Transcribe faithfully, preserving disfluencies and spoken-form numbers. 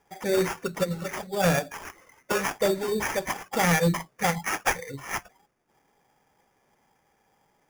the bill's works is the use of scale textures.